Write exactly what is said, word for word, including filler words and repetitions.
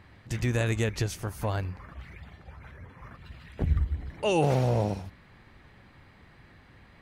to do that again just for fun. Oh.